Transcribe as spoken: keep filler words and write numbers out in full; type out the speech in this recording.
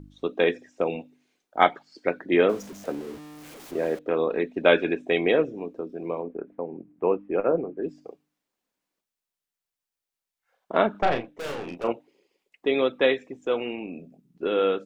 os hotéis que são aptos para crianças também. E aí, pela que idade eles têm mesmo? Teus irmãos eles são doze anos, é isso? Ah, tá, então. Então, tem hotéis que são ah,